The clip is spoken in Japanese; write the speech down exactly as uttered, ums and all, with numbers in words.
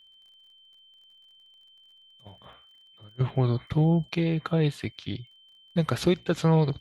あ、なるほど。統計解析。なんかそういったその